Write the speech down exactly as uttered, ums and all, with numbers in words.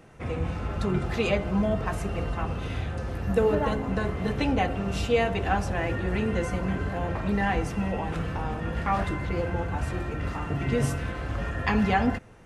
To create more passive income. The, the, the, the thing that you share with us right during the seminar is more on um, how to create more passive income, because I'm young.